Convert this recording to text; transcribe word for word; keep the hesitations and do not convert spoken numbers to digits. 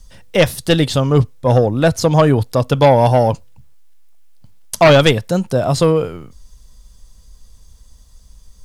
efter liksom uppehållet som har gjort att det bara har, ja jag vet inte, alltså